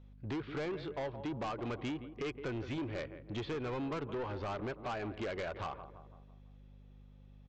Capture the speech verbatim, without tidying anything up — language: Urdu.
The friends of the Bagmati ایک تنظیم ہے جسے نومبر دو ہزار میں قائم کیا گیا تھا۔